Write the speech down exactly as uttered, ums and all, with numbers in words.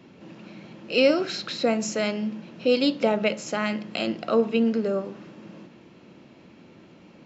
Earl's Swensens Harley Davidson and Owen